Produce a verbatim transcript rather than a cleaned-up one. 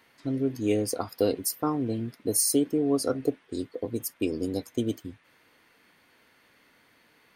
one hundred years after its founding, the city was at the peak of its building activity.